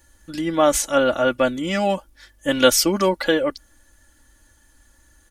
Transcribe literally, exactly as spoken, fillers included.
Limas al Albanio en la sudo kaj okcidento.